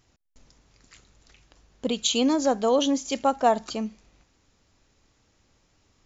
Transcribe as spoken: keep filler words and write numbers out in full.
причина задолженности по карте